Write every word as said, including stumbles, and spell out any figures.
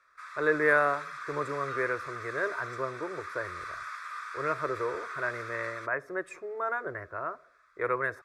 할렐루야, 금호중앙교회를 섬기는 안광국 목사입니다. 오늘 하루도 하나님의 말씀에 충만한 은혜가 여러분의